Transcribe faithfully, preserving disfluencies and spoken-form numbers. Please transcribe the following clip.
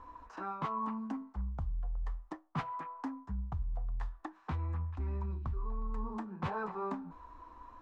thinking you'll never